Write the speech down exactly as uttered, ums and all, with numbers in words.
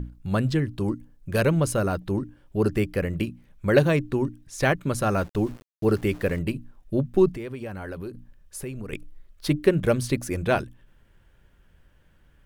மஞ்சள் தூள், கரம் மசாலா தூள் ஒரு தேக்கரண்டி, மிளகாய் தூள், சாட் மசாலா தூள் ஒரு தேக்கரண்டி, உப்பு தேவையான அளவு. செய்முறை: சிக்கன் ட்ரம்ஸ்டிக்ஸ் என்றால்